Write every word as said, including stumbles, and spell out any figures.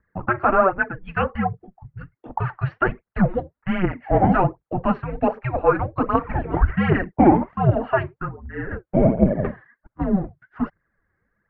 だから、なんか苦手を克服したいって思って、じゃあ私もバスケ部入ろうかなって気持ちで、そう入ったので、そう、そ